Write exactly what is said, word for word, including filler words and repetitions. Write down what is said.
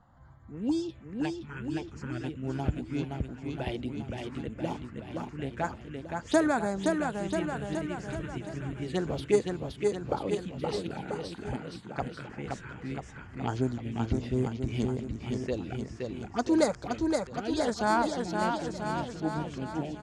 oui oui oui seul bagage seul bagage seul bagage seul parce que seul parce que bah oui ma jolie ma jolie en tous les en tous les quand il y a ça ça ça